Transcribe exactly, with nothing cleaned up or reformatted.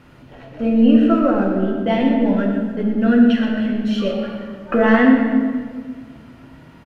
The new Ferrari then won the non-championship Gran